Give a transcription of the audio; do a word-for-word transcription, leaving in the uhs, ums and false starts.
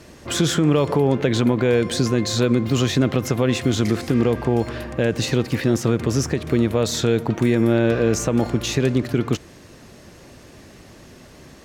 W przyszłym roku także mogę przyznać, że my dużo się napracowaliśmy, żeby w tym roku te środki finansowe pozyskać, ponieważ kupujemy samochód średni, który kosztuje